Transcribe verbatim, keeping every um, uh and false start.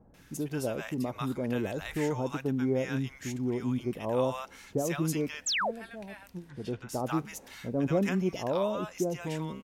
Wieder so weit, wir machen wieder eine Live-Show heute bei mir im Studio Ingrid Auer. Servus Ingrid. Ja, dass du da bist. Meine Damen und Herren, Ingrid Auer ist ja schon